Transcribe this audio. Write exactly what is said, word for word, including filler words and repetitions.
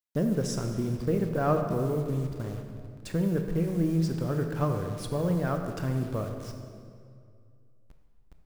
Then the sunbeam played about the little green plant, turning the pale leaves a darker color and swelling out the tiny buds.